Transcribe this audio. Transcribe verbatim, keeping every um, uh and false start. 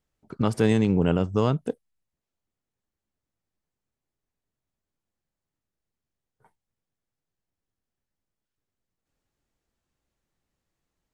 ¿No has tenido ninguna de las dos antes?